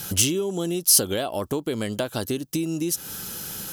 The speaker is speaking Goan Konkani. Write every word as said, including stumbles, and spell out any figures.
जीयो मनींत सगळ्या ऑटो पेमेंटां खातीर तीन दीस